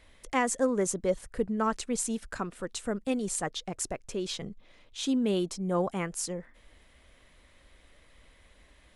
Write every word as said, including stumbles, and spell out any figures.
As Elizabeth could not receive comfort from any such expectation, she made no answer.